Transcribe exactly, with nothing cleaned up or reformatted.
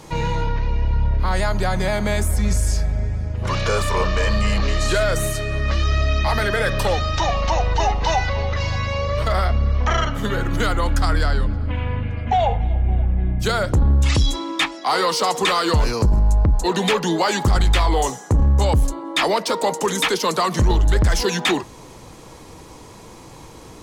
I am the nemesis. Protect from enemies. Yes. How many men come? Me I don't carry iron. Yeah. Iron sharpen iron. Odu modu, why you carry gallon? Buff. I want check on police station down the road. Make I show you code.